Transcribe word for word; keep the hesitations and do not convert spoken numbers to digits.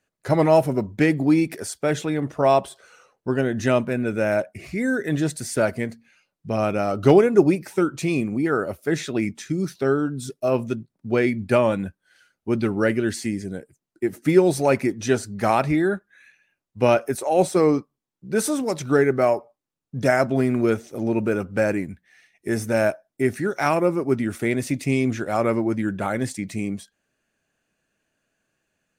Coming off of a big week, especially in props. We're going to jump into that here in just a second. But uh, going into week thirteen, we are officially two-thirds of the way done with the regular season. It, it feels like it just got here, but it's also, this is what's great about dabbling with a little bit of betting, is that if you're out of it with your fantasy teams, you're out of it with your dynasty teams,